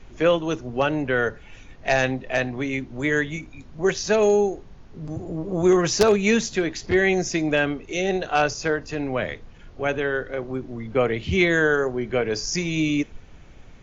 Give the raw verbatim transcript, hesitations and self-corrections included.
filled with wonder, and and we we're we're so we were so used to experiencing them in a certain way. Whether we, we go to hear, we go to see,